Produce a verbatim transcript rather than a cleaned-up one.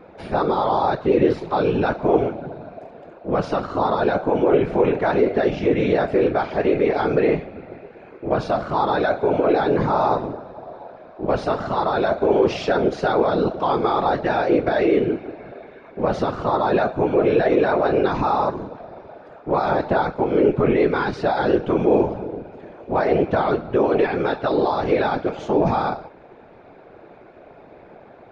الثمرات رزقا لكم وسخر لكم الفلك لتجري في البحر بأمره وسخر لكم الأنهار وسخر لكم الشمس والقمر دائبين وسخر لكم الليل والنهار وآتاكم من كل ما سألتموه وإن تعدوا نعمة الله لا تحصوها